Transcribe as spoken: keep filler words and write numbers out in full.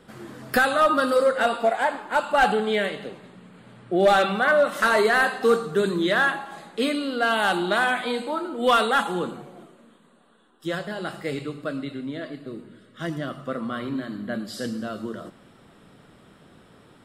Kalau menurut Al-Quran, apa dunia itu? Wa mal hayatud dunya illa la'ibun wa lahun. Tiadalah kehidupan di dunia itu hanya permainan dan senda gurau.